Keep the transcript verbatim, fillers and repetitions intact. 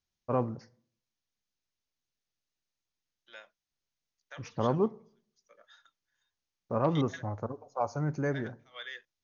طرابلس. لا. مش طرابلس مش طرابلس. عاصمة مصر بصراحة. طرابلس، مع طرابلس عاصمة ليبيا. حاجات حواليها.